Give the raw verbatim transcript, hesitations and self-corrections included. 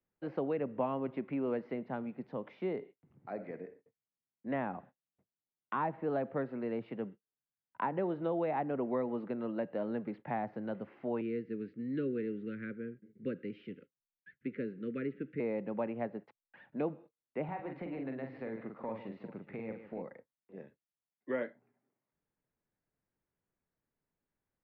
It's a way to bond with your people at the same time you can talk shit. I get it. Now, I feel like personally they should have. I there was no way I know the world was gonna let the Olympics pass another four years. There was no way it was gonna happen, but they should have, because nobody's prepared. Nobody has a t- no. They haven't taken the necessary precautions to prepare for it. Yeah. Right.